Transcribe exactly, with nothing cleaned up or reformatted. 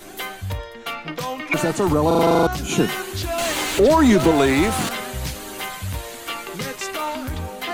Because that's a relative. Or you believe